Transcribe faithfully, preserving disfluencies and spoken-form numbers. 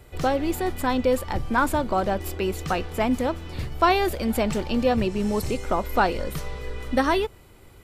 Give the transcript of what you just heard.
By research scientists at NASA Goddard Space Flight Center, fires in central India may be mostly crop fires. The highest